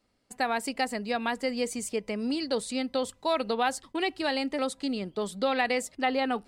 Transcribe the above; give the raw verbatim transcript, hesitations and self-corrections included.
La canasta básica ascendió a más de diecisiete mil doscientos córdobas, un equivalente a los quinientos dólares. Daliano